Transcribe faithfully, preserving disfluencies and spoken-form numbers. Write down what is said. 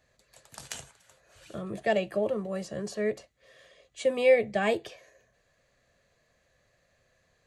Um, we've got a Golden Boys insert. Chimere Dike.